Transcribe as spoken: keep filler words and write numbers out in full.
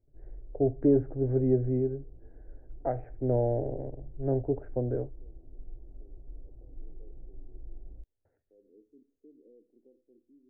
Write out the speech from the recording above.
com o peso que deveria vir, acho que não, não correspondeu. Eu percebo, é, concordo contigo,